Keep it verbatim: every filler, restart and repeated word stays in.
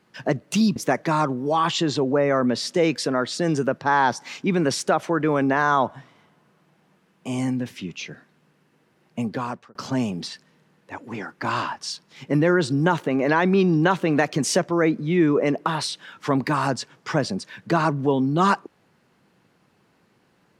A deep that God washes away our mistakes and our sins of the past, even the stuff we're doing now and the future. And God proclaims that we are God's. And there is nothing, and I mean nothing, that can separate you and us from God's presence. God will not